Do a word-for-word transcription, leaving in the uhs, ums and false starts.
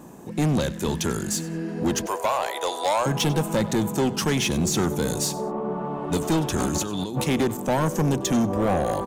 Inlet filters, which provide a large and effective filtration surface. The filters are located far from the tube wall